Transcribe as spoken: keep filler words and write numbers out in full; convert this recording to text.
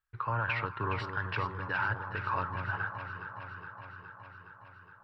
که کارش را درست انجام بدهد به کار میبرد.